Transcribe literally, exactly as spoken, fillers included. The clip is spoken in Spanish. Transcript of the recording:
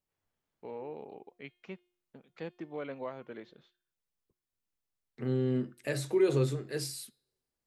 Oh, ¿y qué, qué tipo de lenguaje utilizas? Mm, es curioso, es, un- es